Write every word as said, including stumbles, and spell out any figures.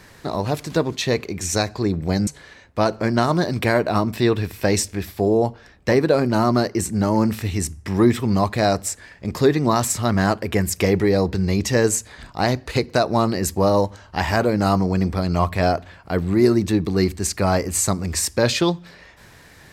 I'll have to double check exactly when, but Onama and Garrett Armfield have faced before. David Onama is known for his brutal knockouts, including last time out against Gabriel Benitez. I picked that one as well. I had Onama winning by knockout. I really do believe this guy is something special.